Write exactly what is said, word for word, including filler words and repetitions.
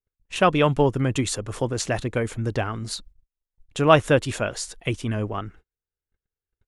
shall be on board the Medusa before this letter go from the Downs. July thirty-first, eighteen oh one.